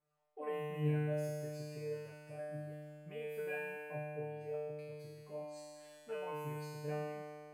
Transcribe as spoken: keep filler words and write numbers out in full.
och informerades och presenterade detta i med förbränning av olja och naturgas med valfrisk förbränning.